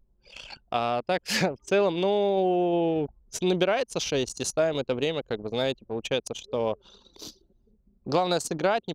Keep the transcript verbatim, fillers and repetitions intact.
А так, в целом, ну, с набирается шесть, и ставим это время, как бы, знаете, получается, что главное сыграть, не